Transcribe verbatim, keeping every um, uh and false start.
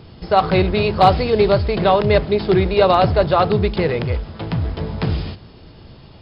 खेलवी गाजी university ground में अपनी सुरीली आवाज का जादू बिखेरेंगे।